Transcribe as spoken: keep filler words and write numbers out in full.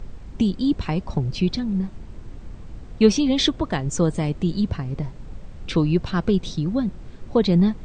第一排恐惧症呢？有些人是不敢坐在第一排的，出于怕被提问，或者呢